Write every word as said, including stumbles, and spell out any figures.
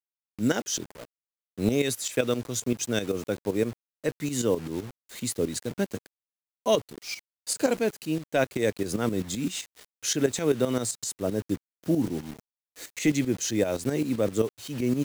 na przykład nie jest świadom kosmicznego, że tak powiem, epizodu w historii skarpetek. Otóż skarpetki, takie jakie znamy dziś, przyleciały do nas z planety Purum, siedziby przyjaznej i bardzo higienicznej